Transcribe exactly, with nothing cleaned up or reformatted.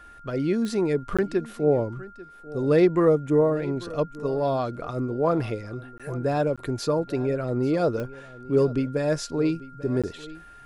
By using a printed form, the labor of drawings up the log on the one hand and that of consulting it on the other will be vastly diminished.